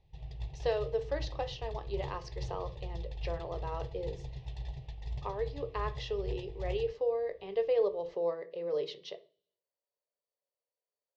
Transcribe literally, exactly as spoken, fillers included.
So the first question I want you to ask yourself and journal about is, are you actually ready for and available for a relationship?